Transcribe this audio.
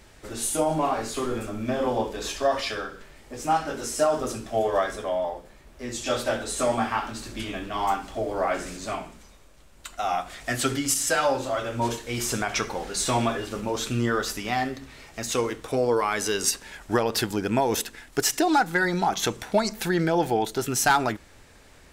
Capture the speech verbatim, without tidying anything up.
The soma is sort of in the middle of this structure. It's not that the cell doesn't polarize at all, it's just that the soma happens to be in a non-polarizing zone. Uh, and so these cells are the most asymmetrical. The soma is the most nearest the end, and so it polarizes relatively the most, but still not very much. So zero point three millivolts doesn't sound like